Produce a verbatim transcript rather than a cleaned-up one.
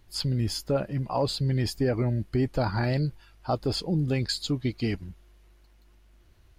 Staatsminister im Außenministerium Peter Hein hat das unlängst zugegeben.